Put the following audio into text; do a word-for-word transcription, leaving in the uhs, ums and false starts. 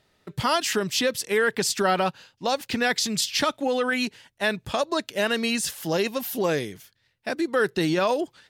Pod Shrimp Chips, Eric Estrada, Love Connections, Chuck Woolery, and Public Enemy's Flava Flav. Happy birthday, yo.